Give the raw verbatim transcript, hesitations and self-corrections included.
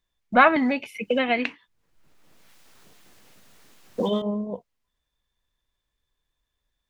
بعمل ميكس كده غريب. و-